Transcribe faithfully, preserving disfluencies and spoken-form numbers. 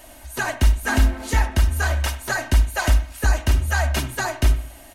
Say, say, yeah, say, say, say, say, say, say.